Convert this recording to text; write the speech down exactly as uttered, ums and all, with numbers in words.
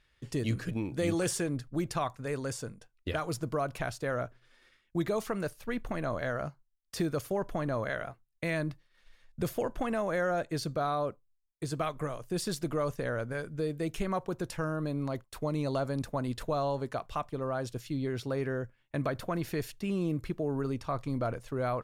It didn't. You couldn't. They you... listened. We talked. They listened. Yeah. That was the broadcast era. We go from the three point oh era to the four point oh era. And the four point oh era is about is about growth. This is the growth era. The, the, they came up with the term in like twenty eleven, twenty twelve. It got popularized a few years later. And by twenty fifteen, people were really talking about it throughout